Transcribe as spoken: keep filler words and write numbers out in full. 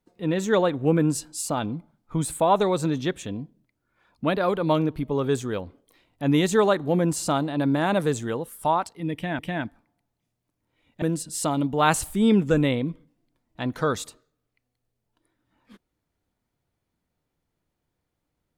an Israelite woman's son, whose father was an Egyptian, went out among the people of Israel. And the Israelite woman's son and a man of Israel fought in the camp. camp. The woman's son blasphemed the name and cursed.